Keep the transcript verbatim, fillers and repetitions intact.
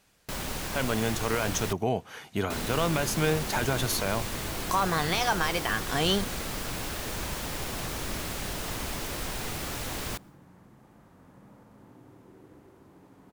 할머니는 저를 앉혀두고 이런저런 말씀을 자주 하셨어요. 꼬마 내가 말이다. 어이?